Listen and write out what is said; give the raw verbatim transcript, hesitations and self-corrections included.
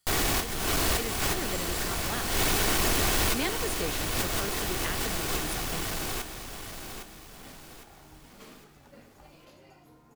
It is clear that it is not allowed. Manifestation refers to the act of making something